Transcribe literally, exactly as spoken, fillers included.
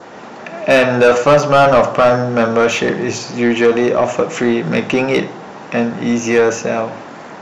and the first month of Prime membership is usually offered free, making it an easier sell.